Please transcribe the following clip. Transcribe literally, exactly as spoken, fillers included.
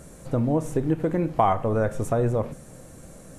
The most significant part of the exercise of